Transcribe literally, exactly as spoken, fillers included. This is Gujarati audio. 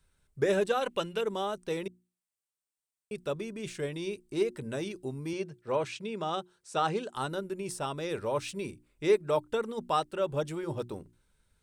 બે હજાર પંદરમાં તેણી તબીબી શ્રેણી એક નઈ ઉમ્મીદ રોશનીમાં સાહિલ આનંદની સામે રોશની, એક ડૉક્ટરનું પાત્ર ભજવ્યું હતું.